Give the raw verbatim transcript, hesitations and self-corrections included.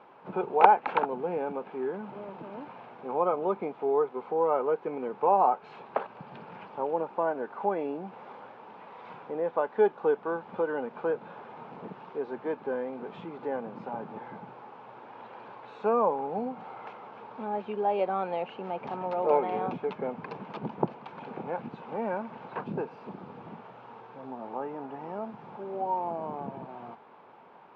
put wax on the limb up here. Mm-hmm. And what I'm looking for is, before I let them in their box, I want to find their queen. And if I could clip her, put her in a clip is a good thing, but she's down inside there. So, well, as you lay it on there, she may come rolling oh, out. Oh, yeah, she'll come. Yeah, so now, watch this. I'm going to lay him down. Whoa.